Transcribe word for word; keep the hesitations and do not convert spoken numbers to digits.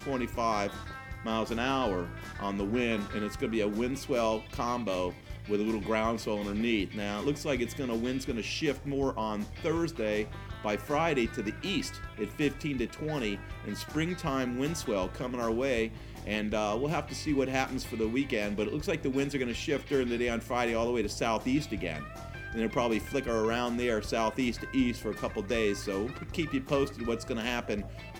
twenty-five miles an hour on the wind, and it's going to be a wind swell combo with a little ground swell underneath. Now it looks like it's going to wind's going to shift more on Thursday. By Friday to the east at fifteen to twenty, and springtime wind swell coming our way, and uh, we'll have to see what happens for the weekend, but it looks like the winds are going to shift during the day on Friday all the way to southeast again, and they'll probably flicker around there southeast to east for a couple days, so we'll keep you posted what's going to happen